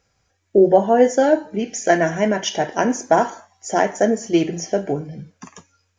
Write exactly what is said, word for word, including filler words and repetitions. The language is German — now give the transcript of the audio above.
Oberhäuser blieb seiner Heimatstadt Ansbach zeit seines Lebens verbunden.